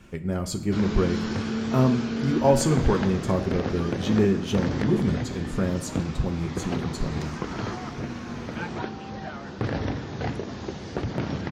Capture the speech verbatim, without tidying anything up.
right now, so give them a break. Um, you also importantly talk about the Gilets jaunes movement in France in twenty eighteen and twenty nineteen.